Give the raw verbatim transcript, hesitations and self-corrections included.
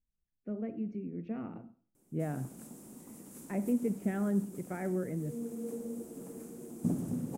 they'll let you do your job. Yeah. I think the challenge, if I were in this